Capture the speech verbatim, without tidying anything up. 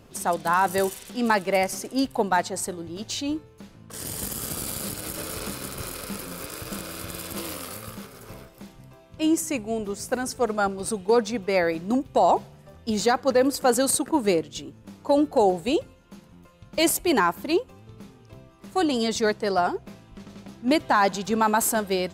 saudável, emagrece e combate a celulite. Em segundos, transformamos o goji berry num pó e já podemos fazer o suco verde com couve, espinafre, folhinhas de hortelã, metade de uma maçã verde,